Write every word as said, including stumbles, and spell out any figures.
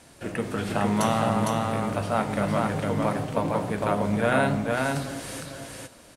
Duduk bersama lintas agama kita, Bapak kita undang dan